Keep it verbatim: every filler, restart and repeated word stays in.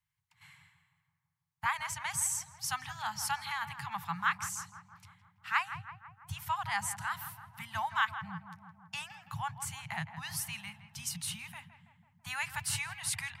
Der er en sms, som lyder sådan her. Det kommer fra Max. Hej, de får deres straf ved lovmagten. Ingen grund til at udstille disse tyve. Det er jo ikke for tyvenes skyld,